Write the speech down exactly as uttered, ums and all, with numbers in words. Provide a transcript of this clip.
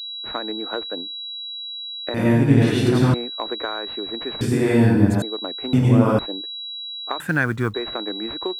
find a new husband. And she told me all the guys she was interested in, and asked me what my opinion was, and often I would do it based on their musical